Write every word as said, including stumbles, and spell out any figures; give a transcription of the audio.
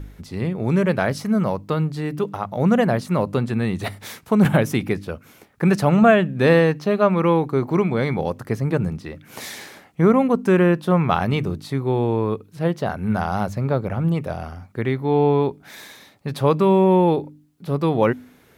오늘의 날씨는 어떤지도 아 오늘의 날씨는 어떤지는 이제 폰으로 알 수 있겠죠. 근데 정말 내 체감으로 그 구름 모양이 뭐 어떻게 생겼는지 이런 것들을 좀 많이 놓치고 살지 않나 생각을 합니다. 그리고 저도 저도 월